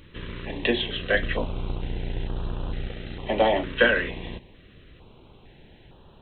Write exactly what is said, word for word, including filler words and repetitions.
and disrespectful, and I am very